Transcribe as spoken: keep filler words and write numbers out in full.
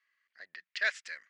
I detest him.